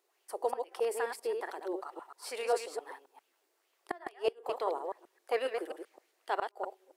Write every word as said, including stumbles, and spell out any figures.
そこまで計算していたかどうかは知る由もない。ただ言えることは手袋、タバコ、